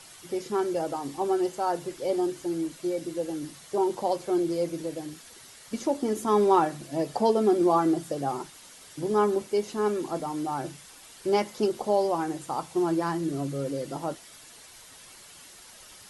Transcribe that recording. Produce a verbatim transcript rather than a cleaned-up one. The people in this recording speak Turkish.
muhteşem bir adam. Ama mesela Duke Ellington diyebilirim, John Coltrane diyebilirim. Birçok insan var. E, Coleman var mesela. Bunlar muhteşem adamlar. Nat King Cole var mesela. Aklıma gelmiyor böyle daha